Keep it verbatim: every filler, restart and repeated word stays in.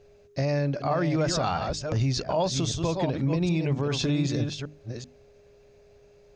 and R U S I. He's also spoken at many universities and